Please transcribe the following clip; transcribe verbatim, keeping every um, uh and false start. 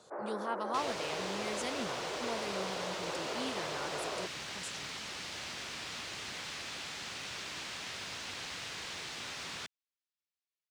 You'll have a holiday on New Year's anyhow. Whether you'll have anything to eat or not is a different question.